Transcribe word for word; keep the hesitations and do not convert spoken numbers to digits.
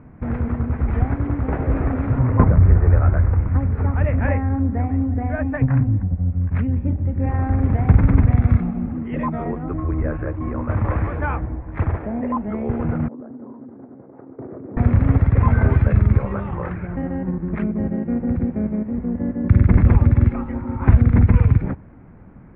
Allez, allez, je suis à sec. Il est drôle de brouillage allié en attendant. C'est drôle. C'est allié en approche.